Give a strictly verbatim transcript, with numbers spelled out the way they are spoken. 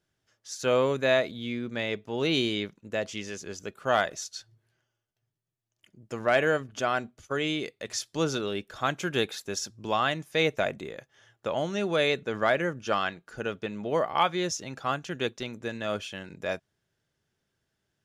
so that you may believe that Jesus is the Christ. The writer of John pretty explicitly contradicts this blind faith idea. The only way the writer of John could have been more obvious in contradicting the notion that